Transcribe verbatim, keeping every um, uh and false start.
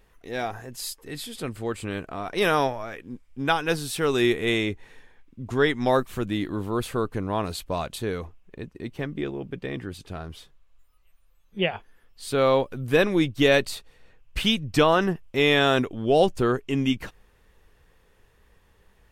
Yeah, it's it's just unfortunate. Uh, you know, not necessarily a great mark for the reverse Hurricane Rana spot, too. It it can be a little bit dangerous at times. Yeah. So then we get Pete Dunne and Walter in the